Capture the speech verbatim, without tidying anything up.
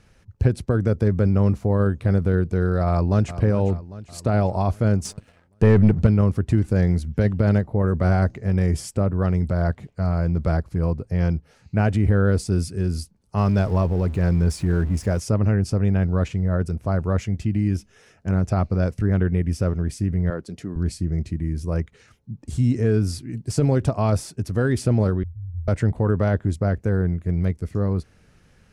Pittsburgh that they've been known for, kind of their their uh, lunch pail uh, lunch, uh, lunch, style uh, offense. They've been known for two things: Big Ben at quarterback and a stud running back uh, in the backfield. And Najee Harris is is on that level again this year. He's got seven hundred seventy-nine rushing yards and five rushing T Ds, and on top of that, three hundred eighty-seven receiving yards and two receiving T Ds. Like, he is similar to us. It's very similar. We veteran quarterback who's back there and can make the throws.